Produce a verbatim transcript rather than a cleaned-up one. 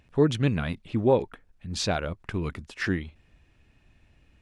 Towards midnight he woke and sat up to look at the tree.